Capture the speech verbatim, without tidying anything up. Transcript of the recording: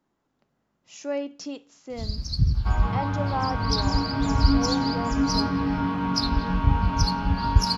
Shui Tizin, Angela Yuan,